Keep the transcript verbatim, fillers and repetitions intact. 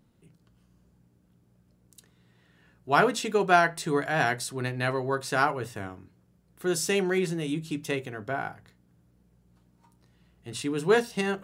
Why would she go back to her ex when it never works out with him? For the same reason that you keep taking her back. And she was with him,